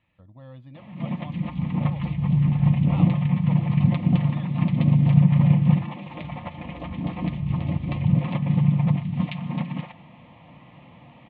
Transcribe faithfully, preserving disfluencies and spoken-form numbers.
Whereas in everybody's on the world,